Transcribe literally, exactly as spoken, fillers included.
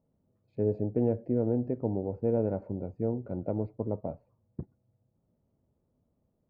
Se desempeña activamente como vocera de la Fundación Cantamos por la Paz.